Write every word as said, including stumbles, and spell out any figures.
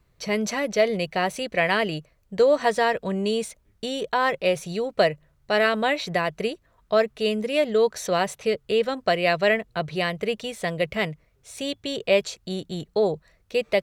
झंझा जल निकासी प्रणाली दो हजार उन्नीस ई आर एस यू पर परामर्शदात्री और केंद्रीय लोक स्वास्थ्य एवं पर्यावरण अभियांत्रिकी संगठन सी पी एच ई ई ओ के